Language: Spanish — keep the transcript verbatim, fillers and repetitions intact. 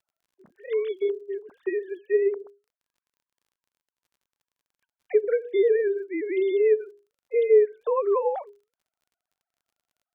¿Qué prefieres, vivir solo